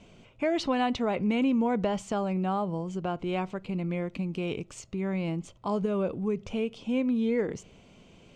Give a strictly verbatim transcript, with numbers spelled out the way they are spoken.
Harris went on to write many more best-selling novels about the African-American gay experience, although it would take him years.